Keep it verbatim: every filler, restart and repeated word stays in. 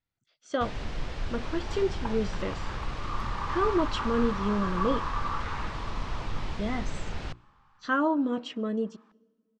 So, my question to you is this. How much money do you want to make? Yes. How much money do